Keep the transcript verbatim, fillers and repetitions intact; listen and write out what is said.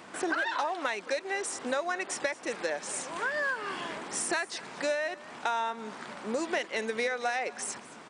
Oh my goodness, no one expected this. Such good um, movement in the rear legs.